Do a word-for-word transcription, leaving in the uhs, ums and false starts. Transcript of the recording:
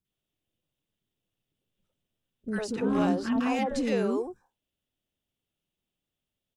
First it was, I had two.